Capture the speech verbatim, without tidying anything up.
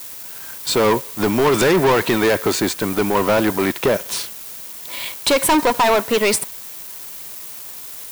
So the more they work in the ecosystem, the more valuable it gets. To exemplify what Peter is